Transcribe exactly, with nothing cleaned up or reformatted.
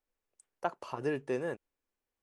딱 받을 때는